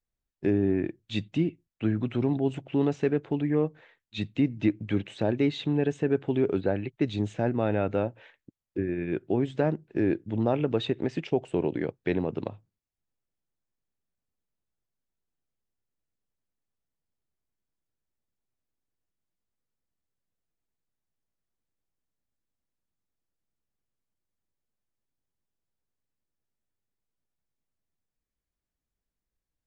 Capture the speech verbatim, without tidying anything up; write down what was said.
Eee, ciddi duygu durum bozukluğuna sebep oluyor. Ciddi di dürtüsel değişimlere sebep oluyor. Özellikle cinsel manada. Eee, o yüzden eee, bunlarla baş etmesi çok zor oluyor benim adıma.